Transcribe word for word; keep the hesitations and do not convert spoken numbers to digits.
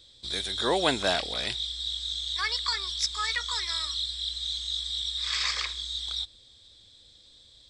There's a girl went that way.